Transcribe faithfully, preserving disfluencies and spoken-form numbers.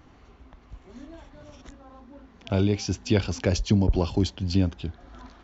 алексис техас костюмы плохой студентки